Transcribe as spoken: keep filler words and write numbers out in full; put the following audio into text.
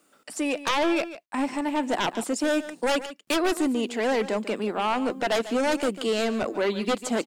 See, I I kind of have the opposite take. Like, it was a neat trailer, don't get me wrong, but I feel like a game where you get to